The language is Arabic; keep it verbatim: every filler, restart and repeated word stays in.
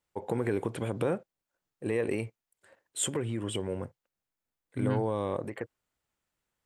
والكوميك اللي كنت بحبها اللي هي الايه، السوبر هيروز عموما، اللي امم. هو دي كانت